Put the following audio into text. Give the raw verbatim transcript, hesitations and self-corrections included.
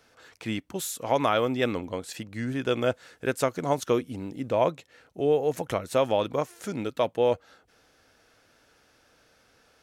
Kripos, han er jo en gjennomgangsfigur i denne rettssaken. Han skal jo inn i dag og, og forklare seg hva de har funnet da på